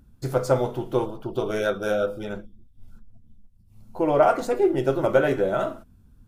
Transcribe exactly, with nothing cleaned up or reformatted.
Ci facciamo tutto, tutto verde alla fine. Colorati, sai che mi hai dato una bella idea?